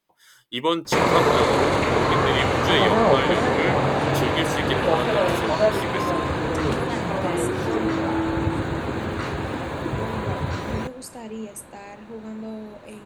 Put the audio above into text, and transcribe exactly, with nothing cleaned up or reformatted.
이번 직항으로 국민들이 우주의 영광을 즐길 수 있게 도와주는 것을 기대했습니다. Me gustaría estar jugando en